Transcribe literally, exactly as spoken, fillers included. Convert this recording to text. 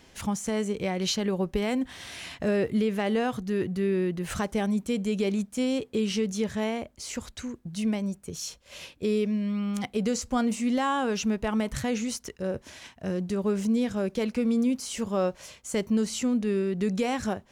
française et à l'échelle européenne, euh, les valeurs de, de, de fraternité, d'égalité et je dirais surtout d'humanité. Et, et de ce point de vue-là, je me permettrais juste euh, euh, de revenir quelques minutes sur euh, cette notion de, de guerre